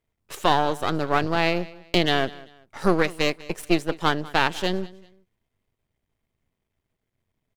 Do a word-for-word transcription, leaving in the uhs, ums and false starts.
falls on the runway in a horrific, excuse the pun, fashion.